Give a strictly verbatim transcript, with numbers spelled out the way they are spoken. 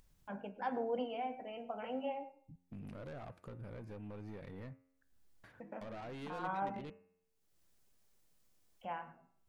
और कितना दूर ही है, ट्रेन पकड़ेंगे। अरे आपका घर है, जब मर्जी आइए। और आइएगा, लेकिन हाँ, एक क्या?